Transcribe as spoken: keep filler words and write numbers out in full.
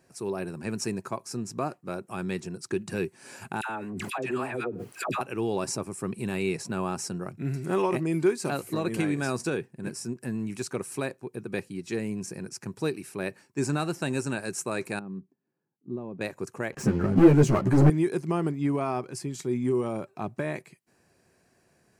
It's all eight of them. I haven't seen the coxswain's butt, but I imagine it's good too. Um, I do not have a, a butt at all. I suffer from N A S, no arse syndrome. Mm-hmm. And a lot of and men do suffer. A from lot of N A S. Kiwi males do, and it's and you've just got a flap at the back of your jeans, and it's completely flat. There's another thing, isn't it? It's like um, lower back with crack syndrome. Yeah, that's right. Because I mean, you, at the moment, you are essentially you are, are back.